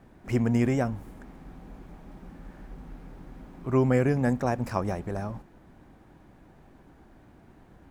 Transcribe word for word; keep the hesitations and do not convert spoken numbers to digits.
พิมพ์วันนี้หรือยังรู้ไหมเรื่องนั้นกลายเป็นข่าวใหญ่ไปแล้ว